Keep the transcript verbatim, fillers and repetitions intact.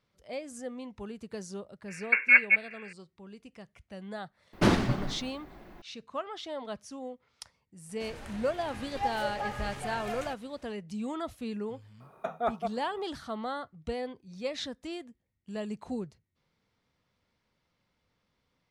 איזה מין פוליטיקה זו, כזאת היא אומרת לנו, זאת פוליטיקה קטנה. אנשים שכל מה שהם רצו זה לא להעביר את, ה, את ההצעה, או לא להעביר אותה לדיון אפילו, בגלל מלחמה בין יש עתיד לליכוד.